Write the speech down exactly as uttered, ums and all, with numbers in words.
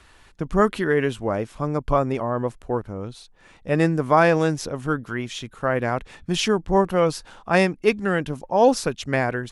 The procurator's wife hung upon the arm of Porthos, and in the violence of her grief she cried out, "Monsieur Porthos, I am ignorant of all such matters.